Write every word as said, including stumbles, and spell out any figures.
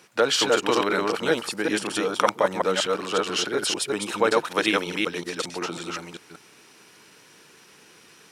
Дальше у тебя тоже вариантов нет. У тебя есть друзья, компания дальше продолжает расширяться, у тебя не хватит времени болеть, тем больше занимать.